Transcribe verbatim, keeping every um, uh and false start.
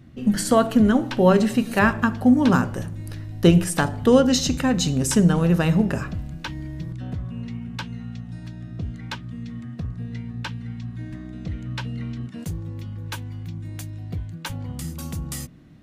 só que não pode ficar acumulada. Tem que estar toda esticadinha, senão ele vai enrugar.